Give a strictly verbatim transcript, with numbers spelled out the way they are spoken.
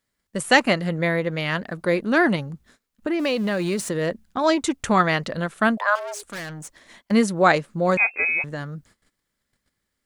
The second had married a man of great learning, but he made no use of it, only to torment and affront his friends and his wife more than them.